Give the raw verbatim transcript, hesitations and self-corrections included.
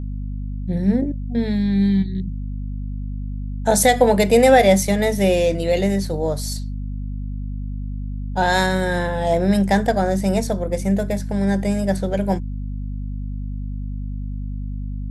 Mm. O sea, como que tiene variaciones de niveles de su voz. Ah, a mí me encanta cuando hacen eso porque siento que es como una técnica súper